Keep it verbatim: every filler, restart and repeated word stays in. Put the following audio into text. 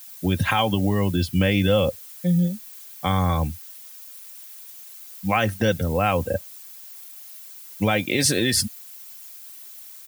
with how the world is made up, mm-hmm. um, life doesn't allow that. Like it's it's